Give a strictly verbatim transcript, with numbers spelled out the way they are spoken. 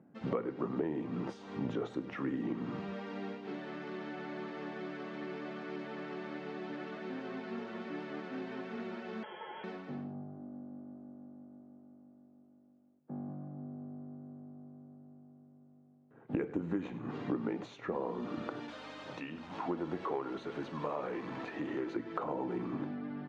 but it remains just a dream. Yet the vision remains strong. Deep within the corners of his mind, he hears a calling.